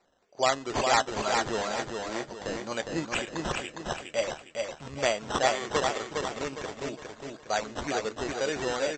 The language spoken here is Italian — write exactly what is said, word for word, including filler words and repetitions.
quando si apre una regione, okay, non è più è, è immensa, mentre tu vai in giro per questa regione